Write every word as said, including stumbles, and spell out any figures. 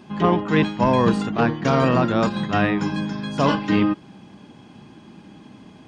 concrete pours to back our log of flames. So keep